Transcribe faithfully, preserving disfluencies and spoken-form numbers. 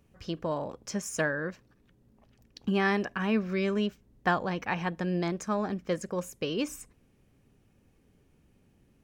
people to serve. And I really felt like I had the mental and physical space